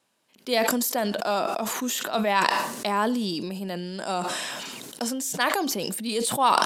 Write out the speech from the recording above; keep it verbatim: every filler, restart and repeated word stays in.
Det er konstant at, at huske at være ærlige med hinanden, og, og sådan snakke om ting, fordi jeg tror,